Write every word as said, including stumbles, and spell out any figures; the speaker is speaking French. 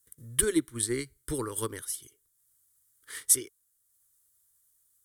de l'épouser pour le remercier. C'est